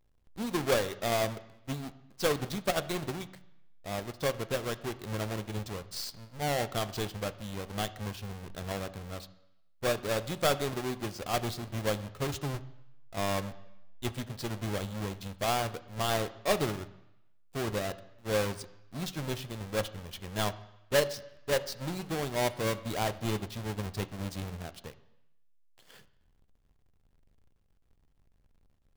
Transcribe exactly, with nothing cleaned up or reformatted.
Either way, um, the, so the G five game of the week, uh, let's talk about that right quick, and then I want to get into a small conversation about the uh, the night commission and, and all that kind of mess. But uh, G five game of the week is obviously B Y U Coastal, um, if you consider B Y U a G five. My other for that was Eastern Michigan and Western Michigan. Now, that's that's me going off of the idea that you were going to take Louisiana and App State.